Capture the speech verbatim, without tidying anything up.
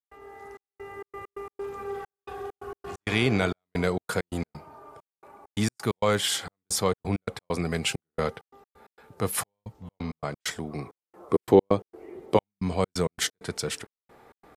Sirenenalarm in der Ukraine. Dieses Geräusch haben bis heute hunderttausende Menschen gehört, bevor Bomben einschlugen, bevor Bomben Häuser und Städte zerstörten.